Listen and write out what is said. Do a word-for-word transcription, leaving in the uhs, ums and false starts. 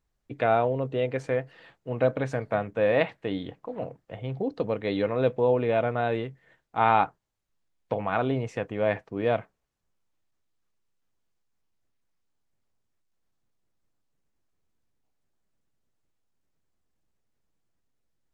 y cada uno tiene que ser un representante de este y es como, es injusto porque yo no le puedo obligar a nadie a tomar la iniciativa de estudiar.